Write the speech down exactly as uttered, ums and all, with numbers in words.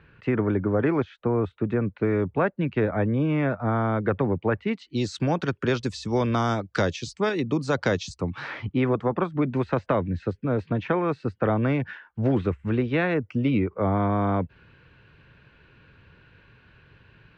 говорилось, что студенты-платники, они а, готовы платить и смотрят прежде всего на качество, идут за качеством. И вот вопрос будет двусоставный. Со, сначала со стороны вузов. Влияет ли... А,